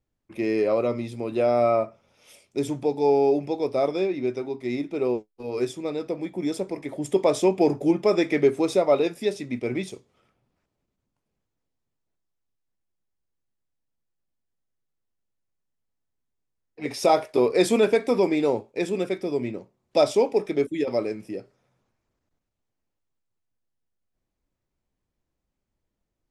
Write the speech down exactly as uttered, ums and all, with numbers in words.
que ahora mismo ya es un poco, un poco tarde y me tengo que ir, pero es una anécdota muy curiosa porque justo pasó por culpa de que me fuese a Valencia sin mi permiso. Exacto, es un efecto dominó, es un efecto dominó. Pasó porque me fui a Valencia.